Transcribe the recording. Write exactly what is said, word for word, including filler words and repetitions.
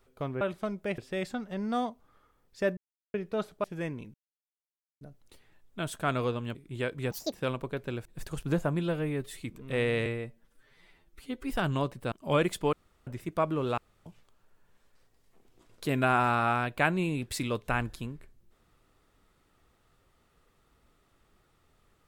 conversation. Παρελθόν υπάρχει conversation, ενώ σε αντίθεση περιπτώσει του πάση δεν είναι. Να σου κάνω εγώ εδώ μια. Για, για... Θέλω να πω κάτι τελευταίο. Ευτυχώς που δεν θα μίλαγα για τους hit. Mm. Ε, ποια η πιθανότητα ο Eric Spoelstra να αντιθεί Παύλο Λάρο και να κάνει ψηλό tanking